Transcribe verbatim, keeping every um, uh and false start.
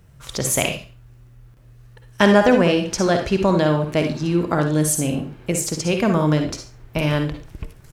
to say. Another way to let people know that you are listening is to take a moment and